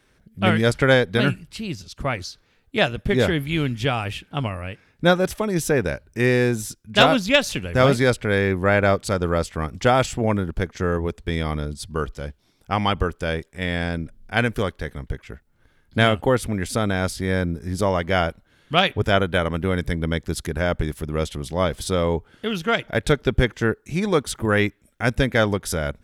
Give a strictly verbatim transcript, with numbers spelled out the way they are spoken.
Right. Yesterday at dinner? Like, Jesus Christ. Yeah, the picture yeah. of you and Josh. I'm all right. Now, that's funny to say that. Is That jo- was yesterday, That right? was yesterday, right outside the restaurant. Josh wanted a picture with me on his birthday, on my birthday, and I didn't feel like taking a picture. Now, yeah. of course, when your son asks you, and he's all I got, right? Without a doubt, I'm going to do anything to make this kid happy for the rest of his life. So it was great. I took the picture. He looks great. I think I look sad.